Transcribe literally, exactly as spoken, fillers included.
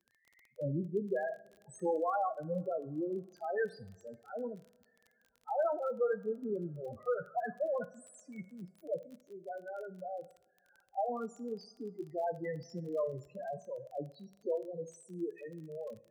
And we did that for a while, and then it got really tiresome. It's like, I want to, I don't want to go to Disney anymore. I don't want to see these places. I've had enough. I want to see a stupid goddamn Cinderella's castle. I just don't want to see it anymore.